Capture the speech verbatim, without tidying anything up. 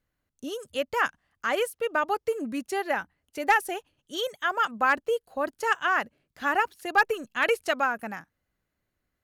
ᱤᱧ ᱮᱴᱟᱜ I S P ᱵᱟᱵᱚᱫᱛᱮᱧ ᱵᱤᱪᱟᱹᱨᱟ ᱪᱮᱫᱟᱜ ᱥᱮ ᱤᱧ ᱟᱢᱟᱜ ᱵᱟᱹᱲᱛᱤ ᱠᱷᱚᱨᱪᱟ ᱟᱨ ᱠᱷᱟᱨᱟᱵ ᱥᱮᱵᱟ ᱛᱮᱧ ᱟᱹᱲᱤᱥ ᱪᱟᱵᱟ ᱟᱠᱟᱱᱟ ᱾